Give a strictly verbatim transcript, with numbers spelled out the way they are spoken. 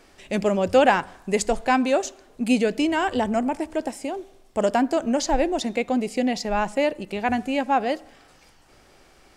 En promotora de estos cambios, guillotina las normas de explotación. Por lo tanto, no sabemos en qué condiciones se va a hacer y qué garantías va a haber